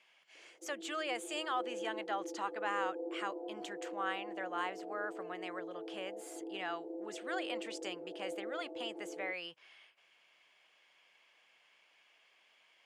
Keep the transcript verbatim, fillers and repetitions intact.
So, Julia, seeing all these young adults talk about how intertwined their lives were from when they were little kids, you know, was really interesting because they really paint this very